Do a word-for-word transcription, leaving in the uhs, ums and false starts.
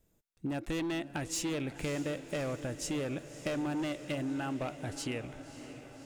Nyathine achiel kende e ot achiel ema ne en namba achiel.